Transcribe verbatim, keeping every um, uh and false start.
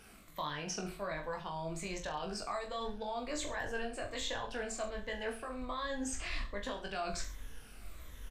find some forever homes. These dogs are the longest residents at the shelter, and some have been there for months. We're told the dogs